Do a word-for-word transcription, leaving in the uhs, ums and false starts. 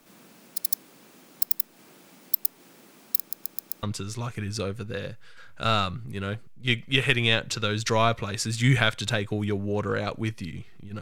hunters like it is over there. Um, you know, you, you're heading out to those dry places. You have to take all your water out with you, you know.